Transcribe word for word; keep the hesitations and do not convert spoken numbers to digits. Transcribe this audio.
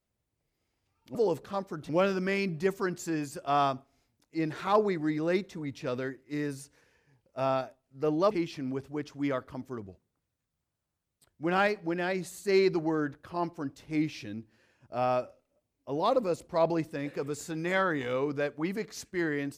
Level of comfort. One of the main differences uh, in how we relate to each other is uh, the level with which we are comfortable. When I when I say the word confrontation, uh, a lot of us probably think of a scenario that we've experienced